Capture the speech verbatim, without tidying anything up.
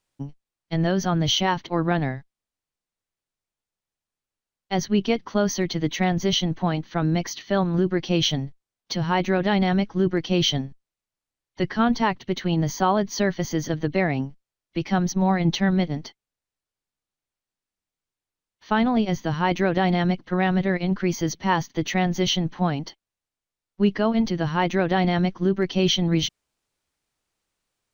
and those on the shaft or runner. As we get closer to the transition point from mixed film lubrication to hydrodynamic lubrication, the contact between the solid surfaces of the bearing becomes more intermittent. Finally, as the hydrodynamic parameter increases past the transition point, we go into the hydrodynamic lubrication regime.